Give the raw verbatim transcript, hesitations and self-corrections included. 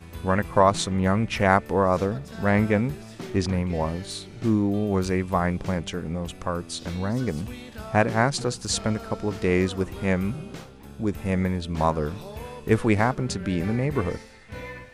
run across some young chap or other, Rangan, his name was, who was a vine planter in those parts, and Rangan had asked us to spend a couple of days with him, with him and his mother, if we happened to be in the neighborhood.